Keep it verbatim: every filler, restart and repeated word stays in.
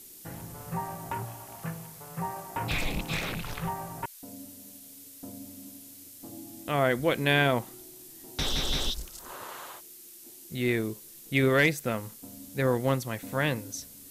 Alright, what now? You. You erased them. They were once my friends.